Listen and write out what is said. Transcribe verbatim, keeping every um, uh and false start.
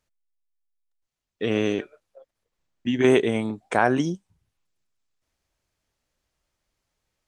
Eh, Vive en Cali.